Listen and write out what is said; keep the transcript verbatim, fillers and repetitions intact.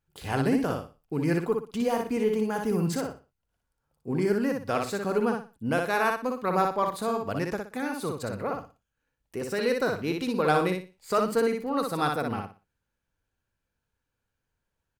ख्याल नै त उनीहरूको टिआरपी रेटिङमाथि हुन्छ। उनीहरूले दर्शकहरूमा नकारात्मक प्रभाव पर्छ भन्ने त कहाँ सोच्छन् र? त्यसैले त रेटिङ बढाउने सनसनीपूर्ण समाचारमा